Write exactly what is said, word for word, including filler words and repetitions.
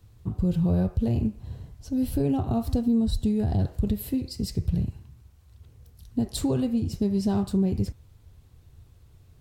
på et højere plan, så vi føler ofte, at vi må styre alt på det fysiske plan. Naturligvis vil vi så automatisk